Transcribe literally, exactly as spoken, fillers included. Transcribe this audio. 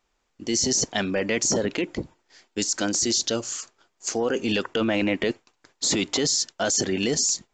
This is embedded circuit, which consists of four electromagnetic switches as relays